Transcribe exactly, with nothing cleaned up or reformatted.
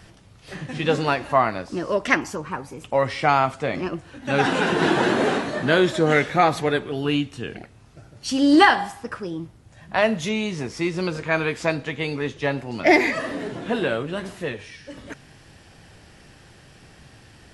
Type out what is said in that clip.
She doesn't like foreigners. No, or council houses. Or shafting. No. Knows, knows to her cost what it will lead to. She loves the Queen. And Jesus sees him as a kind of eccentric English gentleman. Hello, would you like a fish?